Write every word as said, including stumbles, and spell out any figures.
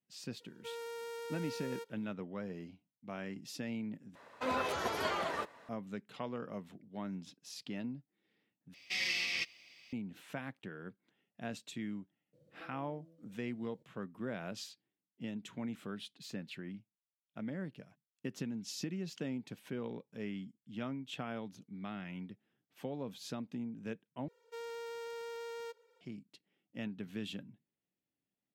sisters. Let me say it another way by saying of the color of one's skin, the factor as to how they will progress in twenty-first century America. It's an insidious thing to fill a young child's mind full of something that only hate and division.